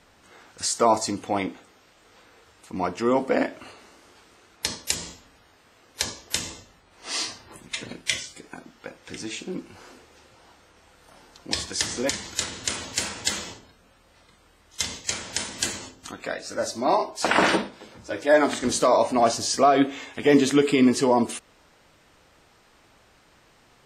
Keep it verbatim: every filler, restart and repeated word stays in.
a starting point for my drill bit. Okay, let's get that bit position. What's the slip? Okay, so that's marked. So again, I'm just going to start off nice and slow. Again, just looking until I'm